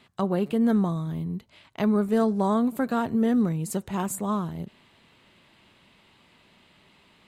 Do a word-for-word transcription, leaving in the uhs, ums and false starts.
awaken the mind, and reveal long-forgotten memories of past lives.